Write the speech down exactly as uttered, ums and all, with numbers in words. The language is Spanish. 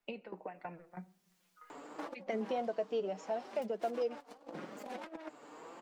Y tú cuéntame. Y te entiendo, Katiria. Sabes que yo también